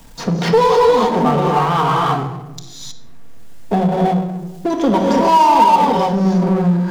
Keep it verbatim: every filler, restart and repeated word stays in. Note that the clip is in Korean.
저 투어하고 말이야. 어, 호주 막 투어